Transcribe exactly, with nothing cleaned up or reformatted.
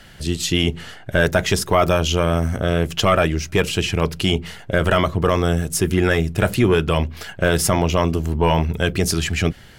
Dzieci. Tak się składa, że wczoraj już pierwsze środki w ramach obrony cywilnej trafiły do samorządów, bo pięćset osiemdziesiąt